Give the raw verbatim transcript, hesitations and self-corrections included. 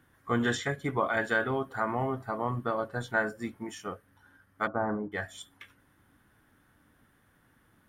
گنجشکی با عجله و تمام توان به آتش نزدیک میشد و برمیگشت.